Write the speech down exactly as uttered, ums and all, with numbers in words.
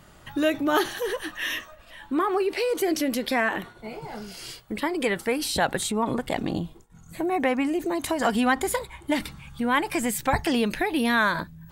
Look, Mom. Mom, will you pay attention to Cat? I am. I'm trying to get a face shut, but she won't look at me. Come here, baby. Leave my toys. Okay, you want this one? Look, you want it because it's sparkly and pretty, huh?